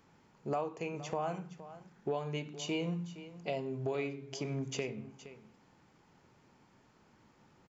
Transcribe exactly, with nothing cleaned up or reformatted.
Lau Teng Chuan, Wong Lip Chin, and Boey Kim Cheng.